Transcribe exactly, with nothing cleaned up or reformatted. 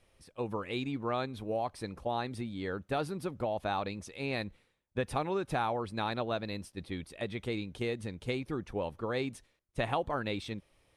over eighty runs, walks, and climbs a year, dozens of golf outings, and the Tunnel to Towers nine eleven Institutes, educating kids in K through twelve grades to help our nation